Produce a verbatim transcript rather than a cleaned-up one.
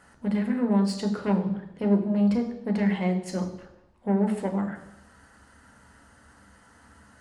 Whatever was to come, they would meet it with their heads up, all four.